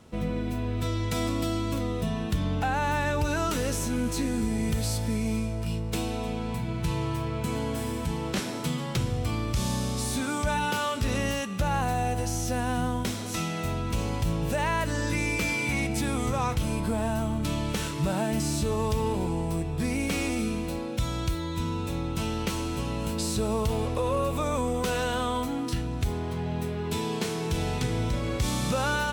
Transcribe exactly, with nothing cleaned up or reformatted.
I will listen to you speak. Surrounded by the sounds that lead to rocky ground, my soul would be so overwhelmed. But